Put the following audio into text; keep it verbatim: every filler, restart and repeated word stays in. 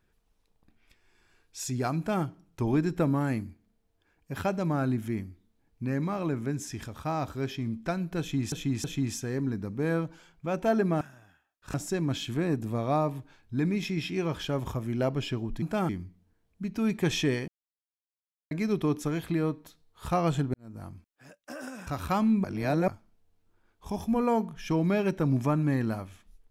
סיימת? תוריד את המים. אחד המעליבים. נאמר לבן שיחך אחרי שהמתנת שיסיים לדבר, ואתה למעשה משווה את דבריו למי שהשאיר עכשיו חבילה בשירותים. ביטוי קשה, להגיד אותו צריך להיות חרה של בן אדם. חכם בליאלה, חוכמולוג שאומר את המובן מאליו.